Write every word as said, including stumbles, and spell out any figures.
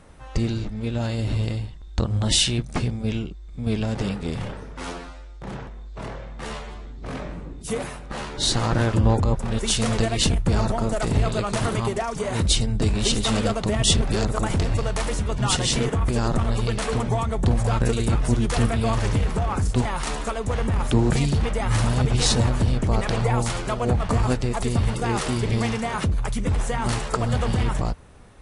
दिल मिलाए हैं तो नसीब भी मिल मिला देंगे। सारे लोग अपनी जिंदगी से प्यार करते हैं, लेकिन हम अपनी जिंदगी से ज्यादा तुमसे प्यार करते हैं। तुमसे सिर्फ प्यार नहीं, तुम तुम्हारे लिए पूरी दुनिया है। तु, दूरी मैं भी सह नहीं पाता हूँ, वो कह देते हैं देती है, मैं कह नहीं पाता।